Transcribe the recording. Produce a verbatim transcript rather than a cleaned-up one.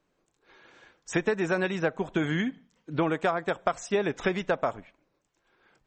C'étaient des analyses à courte vue, dont le caractère partiel est très vite apparu.